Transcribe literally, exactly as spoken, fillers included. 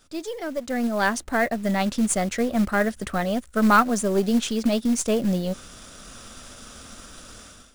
Did you know that during the last part of the nineteenth century and part of the twentieth, Vermont was the leading cheese-making state in the Union?